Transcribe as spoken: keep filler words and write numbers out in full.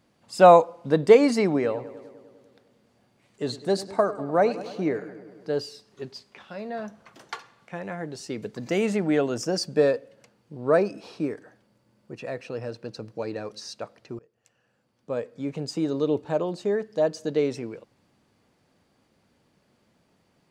So the daisy wheel is this part right here. This, it's kind of kind of hard to see, but the daisy wheel is this bit right here, which actually has bits of whiteout stuck to it. But you can see the little petals here, that's the daisy wheel.